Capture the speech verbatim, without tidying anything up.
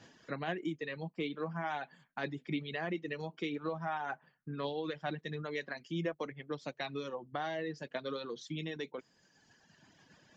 y tenemos que irlos a, a discriminar y tenemos que irlos a no dejarles tener una vida tranquila, por ejemplo, sacando de los bares, sacándolo de los cines, de cualquier